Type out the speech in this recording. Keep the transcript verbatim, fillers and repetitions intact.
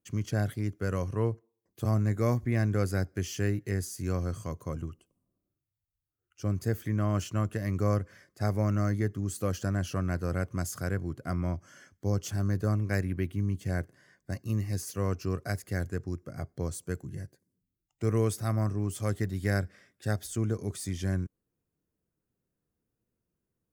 میچرخید به راهرو تا نگاه بیاندازد به شیء سیاه خاکالود. چون طفلی ناآشنا که انگار توانایی دوست داشتنش را ندارد مسخره بود، اما با چمدان غریبگی میکرد و این حس را جرأت کرده بود به عباس بگوید. درست همان روزها که دیگر کپسول اکسیژن